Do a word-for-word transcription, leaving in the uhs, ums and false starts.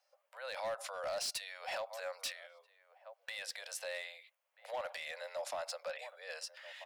really hard for us to help them to be as good as they want to be, and then they'll find somebody who is.